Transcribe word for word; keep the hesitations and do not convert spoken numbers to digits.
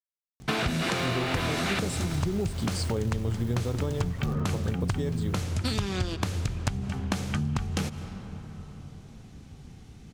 Kilka słów wymówki w swoim niemożliwym żargonie, potem potwierdził.